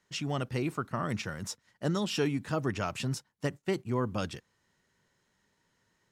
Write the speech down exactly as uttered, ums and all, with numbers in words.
you want to pay for car insurance, and they'll show you coverage options that fit your budget.